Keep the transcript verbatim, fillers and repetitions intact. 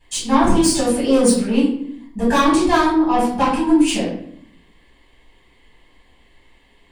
northeast of Aylesbury, the county town of Buckinghamshire.